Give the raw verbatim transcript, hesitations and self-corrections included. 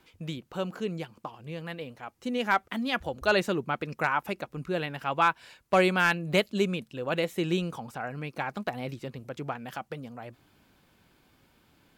ดีดเพิ่มขึ้นอย่างต่อเนื่องนั่นเองครับที่นี่ครับอันเนี้ยผมก็เลยสรุปมาเป็นกราฟให้กับเพื่อนๆเลยนะครับว่าปริมาณ debt limit หรือว่า debt ceiling ของสหรัฐอเมริกาตั้งแต่ในอดีตจนถึงปัจจุบันนะครับเป็นอย่างไร